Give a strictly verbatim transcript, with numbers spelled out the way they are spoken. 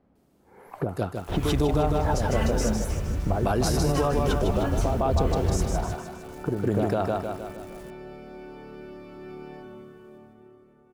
그러니까 기도가 사라졌습니다. 말씀과 기도가 빠져버렸습니다. 그러니까